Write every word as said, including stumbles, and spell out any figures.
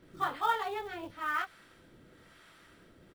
ขอโทษแล้วยังไงคะ